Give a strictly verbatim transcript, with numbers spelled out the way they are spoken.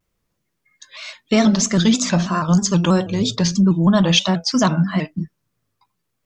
Während des Gerichtsverfahrens wird deutlich, dass die Bewohner der Stadt zusammenhalten.